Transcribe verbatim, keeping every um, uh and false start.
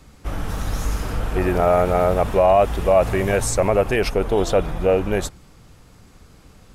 Vidi na, na, na platu, dva, tri mjeseca, mada teško je to sad da ne